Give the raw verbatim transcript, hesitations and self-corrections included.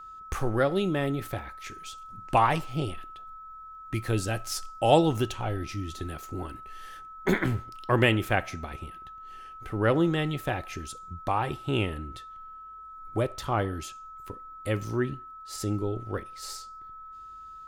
Pirelli manufactures by hand, because that's all of the tires used in F one are manufactured by hand. Pirelli manufactures by hand wet tires for every single race.